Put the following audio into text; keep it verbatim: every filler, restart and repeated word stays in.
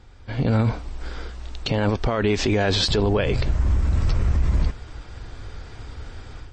You know, can't have a party if you guys are still awake.